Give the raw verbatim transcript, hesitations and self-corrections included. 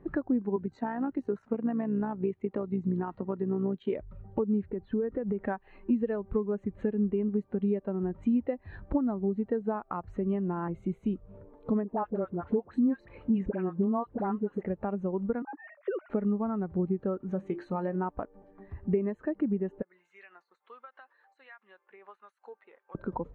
Како и вообичаено, ќе се осврнеме на вестите од изминатово деноноќие. Од нив ќе чуете дека Израел прогласи црн ден во историјата на нациите по налозите за апсење на Ай Си Си. Коментаторот на Fox News, избран од Доналд Трамп за секретар за одбрана, се осврнува на наводите за сексуален напад. Денеска ќе биде стабилизирана состојбата со јавниот превоз на Скопје, откако